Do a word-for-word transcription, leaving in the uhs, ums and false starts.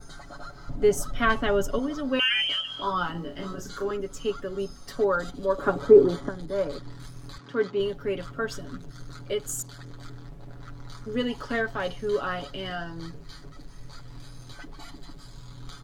this path I was always aware on and was going to take the leap toward more concretely someday, toward being a creative person. It's really clarified who I am